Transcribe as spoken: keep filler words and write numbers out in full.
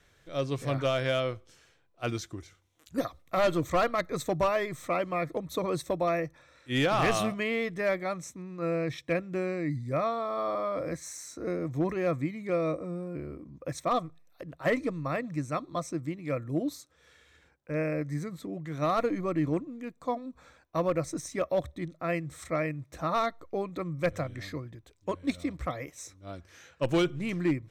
Also von ja. daher alles gut. Ja, also Freimarkt ist vorbei, Freimarkt-Umzug ist vorbei. Ja. Resümee der ganzen äh, Stände, ja, es äh, wurde ja weniger, äh, es war in allgemeinen Gesamtmasse weniger los. Äh, die sind so gerade über die Runden gekommen, aber das ist ja auch den einen freien Tag und dem Wetter ja, ja. geschuldet und ja, nicht ja. dem Preis. Nein, obwohl nie im Leben.